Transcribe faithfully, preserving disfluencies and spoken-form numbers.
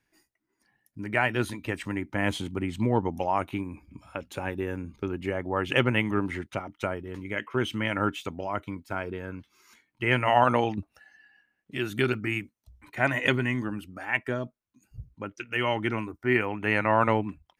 And the guy doesn't catch many passes, but he's more of a blocking uh, tight end for the Jaguars. Evan Ingram's your top tight end. You got Chris Manhertz, the blocking tight end. Dan Arnold is going to be kind of Evan Ingram's backup, but they all get on the field. Dan Arnold,